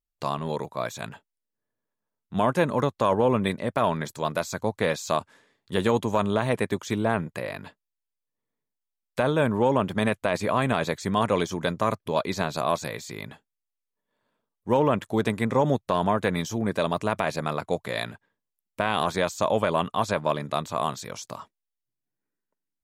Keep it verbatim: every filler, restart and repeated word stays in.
odottaa nuorukaisen. Martin odottaa Rolandin epäonnistuvan tässä kokeessa ja joutuvan lähetetyksi länteen. Tällöin Roland menettäisi ainaiseksi mahdollisuuden tarttua isänsä aseisiin. Roland kuitenkin romuttaa Martinin suunnitelmat läpäisemällä kokeen, pääasiassa ovelan asevalintansa ansiosta.